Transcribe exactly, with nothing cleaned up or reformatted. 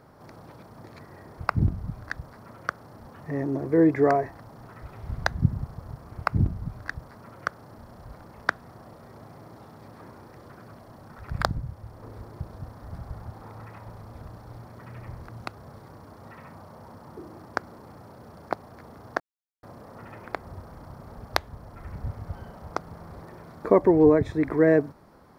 and uh, very dry. Copper will actually grab